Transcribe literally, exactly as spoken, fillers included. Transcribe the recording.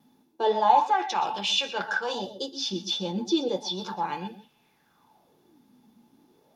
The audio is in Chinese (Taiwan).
本来在找的是个可以一起前进的集团。